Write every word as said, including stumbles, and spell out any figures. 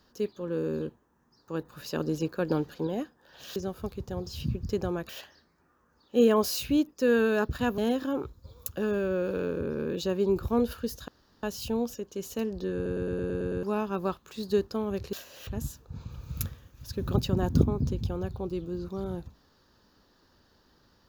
pour, le, pour être professeur des écoles dans le primaire. Les enfants qui étaient en difficulté dans ma classe. Et ensuite, euh, après avoir, euh, j'avais une grande frustration, c'était celle de pouvoir avoir plus de temps avec les classes. Parce que quand il y en a trente et qu'il y en a qui ont des besoins